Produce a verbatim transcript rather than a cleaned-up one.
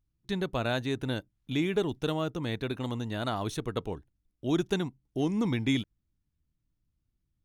റ്റിന്റെ പരാജയത്തിന് ലീഡർ ഉത്തരവാദിത്തം ഏറ്റെടുക്കണമെന്ന് ഞാൻ ആവശ്യപ്പെട്ടപ്പോൾ ഒരുത്തനും ഒന്നും മിണ്ടിയില്ല.